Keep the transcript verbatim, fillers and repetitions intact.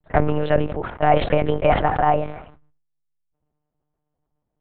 Caminhos ali por trás, pé em terra da praia.